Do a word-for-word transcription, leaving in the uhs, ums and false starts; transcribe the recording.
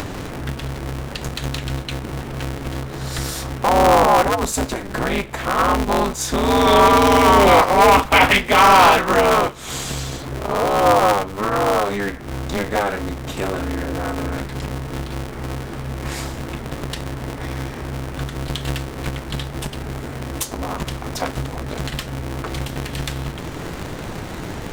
Oh, that was such a great combo too. Oh my god, bro. Oh, bro, you're you gotta be killing me right now, man. Come on, I'm typing all day.